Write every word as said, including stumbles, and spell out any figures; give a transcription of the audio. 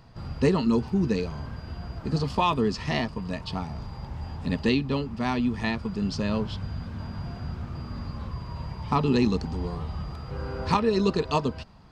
They don't know who they are, because a father is half of that child. And if they don't value half of themselves, how do they look at the world? How do they look at other people?